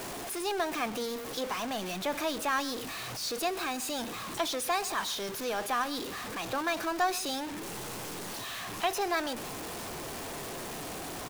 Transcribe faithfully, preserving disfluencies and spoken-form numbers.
资金门槛低，一百美元就可以交易，时间弹性，二十三小时自由交易，买多卖空都行。而且纳米